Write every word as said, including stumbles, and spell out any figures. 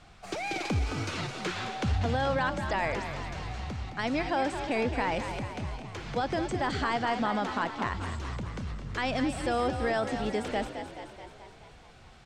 Hello, rock stars. I'm your host, Carrie Price. Welcome to the High Vibe Mama podcast. I am so thrilled to be discussing